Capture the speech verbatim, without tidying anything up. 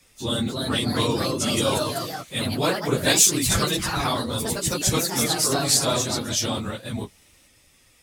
Flynn, Rainbow, Dio, and what would eventually turn into power metal took these early styles of the genre and would